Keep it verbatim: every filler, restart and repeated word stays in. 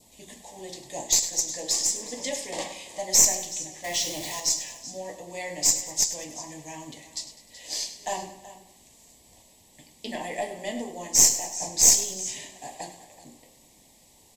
You could call it a ghost, because a ghost is a little bit different than a psychic impression. It has more awareness of what's going on around it. Um, um, you know, I, I remember once uh, um, seeing a, a